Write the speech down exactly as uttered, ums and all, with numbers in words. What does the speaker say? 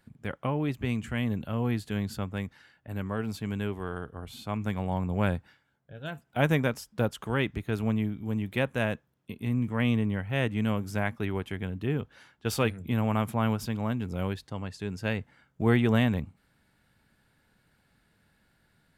They're always being trained and always doing something, an emergency maneuver or something along the way. And that, I think that's that's great, because when you when you get that ingrained in your head, you know exactly what you're going to do. Just like, mm-hmm. you know, when I'm flying with single engines, I always tell my students, hey, where are you landing?